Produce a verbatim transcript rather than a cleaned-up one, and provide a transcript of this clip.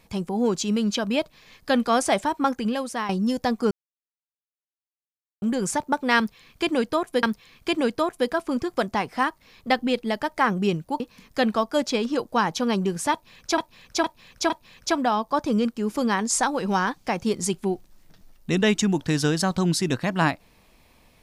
Thành phố Hồ Chí Minh cho biết cần có giải pháp mang tính lâu dài như tăng cường đường sắt Bắc Nam, kết nối tốt với kết nối tốt với các phương thức vận tải khác, đặc biệt là các cảng biển quốc tế, cần có cơ chế hiệu quả cho ngành đường sắt, trong trong trong trong đó có thể nghiên cứu phương án xã hội hóa, cải thiện dịch vụ. Đến đây chuyên mục Thế giới Giao thông xin được khép lại.